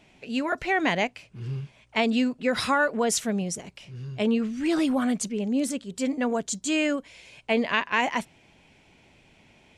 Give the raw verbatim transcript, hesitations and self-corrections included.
You were a paramedic, mm-hmm. and you your heart was for music, mm-hmm. and you really wanted to be in music. You didn't know what to do, and I, I, I